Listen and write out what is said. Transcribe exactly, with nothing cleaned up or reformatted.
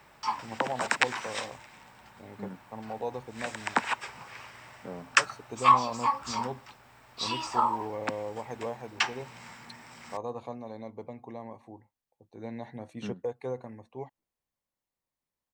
هما طبعًا أطفال ف يعني كان إمم. كان الموضوع ده في دماغنا يعني. آه. بس ابتدينا نط ننُط وندخل وواحد، واحد وكده، بعدها دخلنا لقينا البيبان كلّها مقفولة، فابتدينا إن إحنا في إمم. شباك كده كان مفتوح